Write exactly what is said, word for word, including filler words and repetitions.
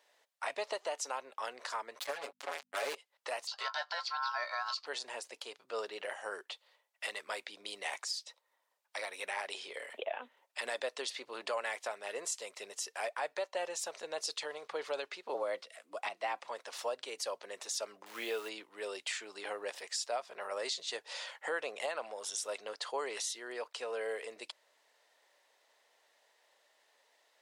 I bet that that's not an uncommon turning point, right? That's yeah, that's this person has the capability to hurt, and it might be me next. I got to get out of here. Yeah. And I bet there's people who don't act on that instinct, and it's. I, I bet that is something that's a turning point for other people, where it, at that point the floodgates open into some really, really, truly horrific stuff in a relationship. Hurting animals is like notorious serial killer indicator.